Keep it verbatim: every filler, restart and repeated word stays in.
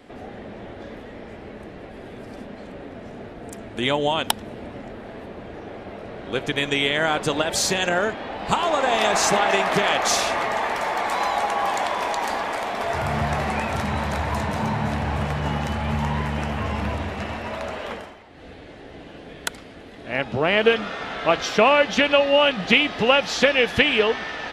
The oh one. Lifted in the air out to left center. Holliday, a sliding catch. And Brandon, a charge into one deep left center field.